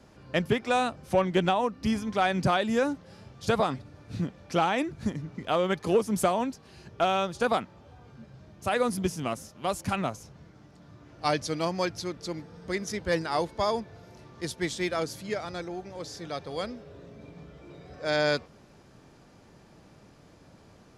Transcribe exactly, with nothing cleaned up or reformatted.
Entwickler von genau diesem kleinen Teil hier. Stefan, klein, aber mit großem Sound. Äh, Stefan, zeige uns ein bisschen was. Was kann das? Also nochmal zu, zum prinzipiellen Aufbau. Es besteht aus vier analogen Oszillatoren. Äh,